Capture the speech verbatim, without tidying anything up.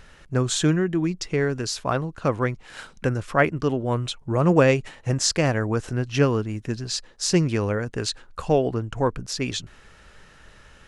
No sooner do we tear this final covering than the frightened little ones run away and scatter with an agility that is singular at this cold and torpid season.